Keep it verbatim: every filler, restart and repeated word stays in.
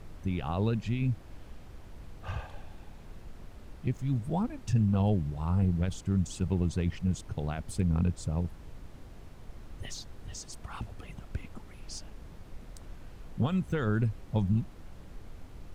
theology. If you wanted to know why Western civilization is collapsing on itself, this this is probably the big reason. One third of